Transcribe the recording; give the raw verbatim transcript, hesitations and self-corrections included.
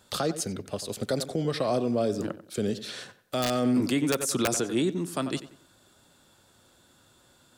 dreizehn gepasst, auf eine ganz komische Art und Weise, ja. finde ich. Ähm, Im Gegensatz zu Lasse Reden fand ich